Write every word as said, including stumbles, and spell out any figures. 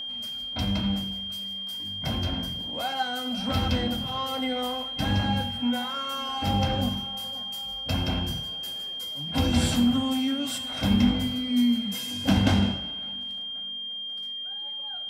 Well, I'm drumming on your head now, but it's no use screaming.